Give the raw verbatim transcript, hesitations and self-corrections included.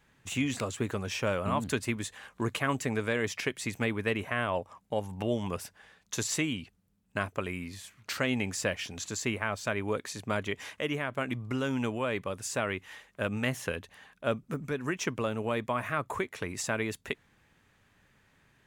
Hughes last week on the show, and mm. afterwards he was recounting the various trips he's made with Eddie Howe of Bournemouth to see Napoli's training sessions, to see how Sarri works his magic. Eddie Howe apparently blown away by the Sarri uh, method, uh, but, but Richard blown away by how quickly Sarri has picked